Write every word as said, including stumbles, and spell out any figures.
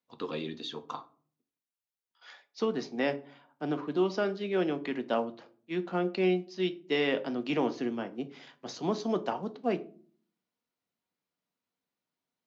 ことが言えるでしょうか？そうですね。あの、不動産事業における ダオ という関係について、あの、議論する前に、まあ、そもそも ダオ とは